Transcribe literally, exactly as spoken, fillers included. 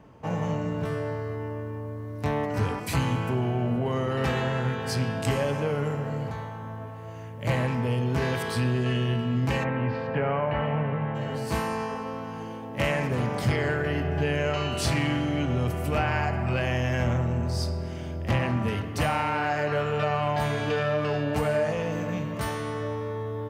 The people worked together and they lifted many stones and they carried them to the flatlands and they died along the way.